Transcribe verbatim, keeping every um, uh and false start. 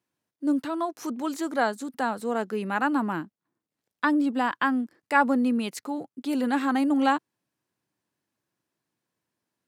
नोंथांनाव फुटबल जोग्रा जुता जरा गैमारा नामा? आंनिब्ला आं गाबोननि मेचखौ गेलेनो हानाय नंला।